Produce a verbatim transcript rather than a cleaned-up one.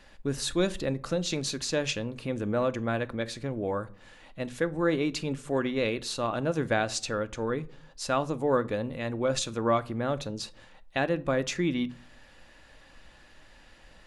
With swift and clinching succession came the melodramatic Mexican War, and February eighteen forty-eight saw another vast territory, south of Oregon and west of the Rocky Mountains, added by treaty